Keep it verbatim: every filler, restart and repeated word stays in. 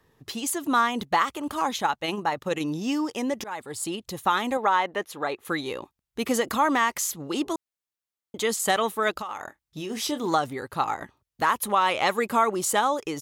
Peace of mind back in car shopping by putting you in the driver's seat to find a ride that's right for you. Because at CarMax, we believe just settle for a car. You should love your car. That's why every car we sell is